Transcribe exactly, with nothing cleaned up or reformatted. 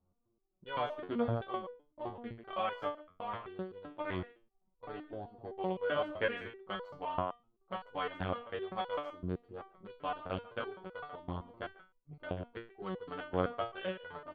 Joo, että kyllähän on ollut pitkä aika pari, pari sukupolvea on kerinyt kasvaa, kasvaa ja ne on heidän matala nyt ja nyt laitetaan sellaista kasvamaan, mikä, mikä pikkuisen tämmönen voi päästä ehkämätä